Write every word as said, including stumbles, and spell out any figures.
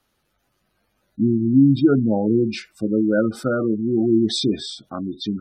You use your knowledge for the welfare of the Oasis and its